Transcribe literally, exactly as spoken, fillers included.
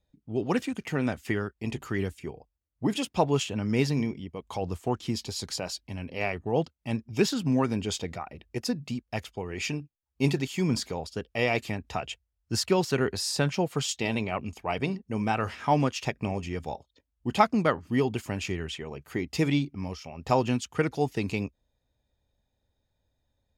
Well, what if you could turn that fear into creative fuel? We've just published an amazing new ebook called The Four Keys to Success in an A I World. And this is more than just a guide. It's a deep exploration into the human skills that A I can't touch, the skills that are essential for standing out and thriving, no matter how much technology evolved. We're talking about real differentiators here, like creativity, emotional intelligence, critical thinking.